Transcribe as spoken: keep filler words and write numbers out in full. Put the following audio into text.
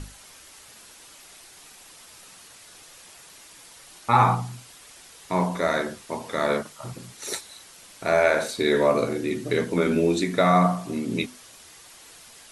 Ah, ok, ok, ok. Eh sì, guarda, ti dico, io come musica mi